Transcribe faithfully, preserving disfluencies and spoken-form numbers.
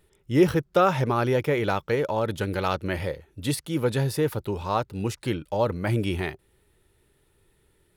یہ خطہ ہمالیہ کے علاقے اور جنگلات میں ہے جس کی وجہ سے فتوحات مشکل اور مہنگی ہیں۔